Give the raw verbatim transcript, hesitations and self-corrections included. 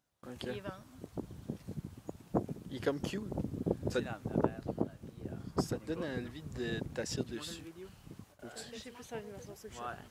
Okay. Il est vent. Il est comme cute. Ça, la, la mer, la vie, euh, ça te donne envie de t'asseoir dessus. Je sais plus si ça va venir sur ce ouais.